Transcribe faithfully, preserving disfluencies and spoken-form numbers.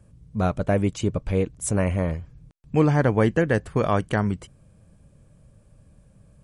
บ่ប៉ុន្តែវាជាប្រភេទស្នេហាមូលហេតុអ្វីទៅដែលធ្វើឲ្យកម្មវិធី